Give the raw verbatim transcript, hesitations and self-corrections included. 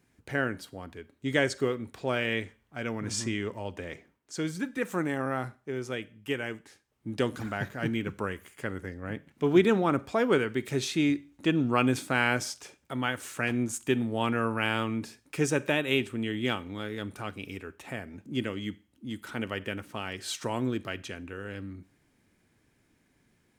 parents wanted. You guys go out and play. I don't want to mm-hmm. see you all day. So it was a different era. It was like, get out. Don't come back. I need a break kind of thing, right? But we didn't want to play with her because she didn't run as fast. My friends didn't want her around. Because at that age, when you're young, like I'm talking eight or ten, you know, you, you kind of identify strongly by gender. And